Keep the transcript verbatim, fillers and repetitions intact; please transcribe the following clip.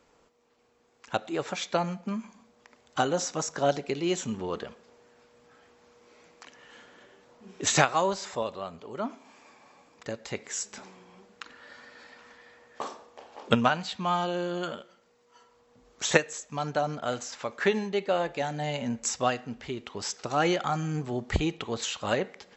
Habt ihr verstanden? Alles, was gerade gelesen wurde. Ist herausfordernd, oder? Der Text. Und manchmal setzt man dann als Verkündiger gerne in zweiten Petrus drei an, wo Petrus schreibt,